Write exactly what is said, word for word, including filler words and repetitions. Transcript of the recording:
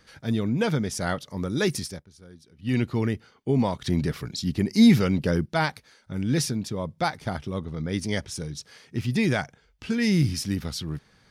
and you'll never miss out on the latest episodes of Unicorny or Marketing Difference. You can even go back and listen to our back catalogue of amazing episodes. If you do that, please leave us a review.